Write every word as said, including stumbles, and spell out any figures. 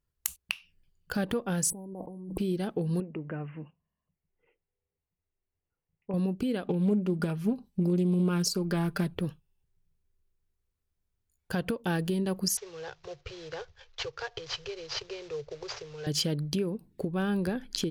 Kato asamba omupiira omuddugavu. Omupiira omuddugavu guli mu maaso ga Kato. Kato agenda kusimula mupiira kyokka ekigere ekigenda okugusimula kya ddyo kubanga kye